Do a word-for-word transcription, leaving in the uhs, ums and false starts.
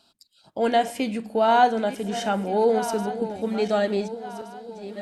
On a fait du quad, on a fait du chameau, on s'est beaucoup promené dans la maison.